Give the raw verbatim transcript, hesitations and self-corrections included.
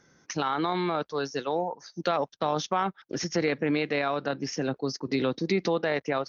Klanom, to je zelo huda obtožba. Sicer je premier dejal, da bi se lahko zgodilo tudi to, da je tja